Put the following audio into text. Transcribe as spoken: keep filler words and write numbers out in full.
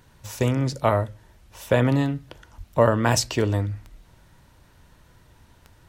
things are feminine or masculine.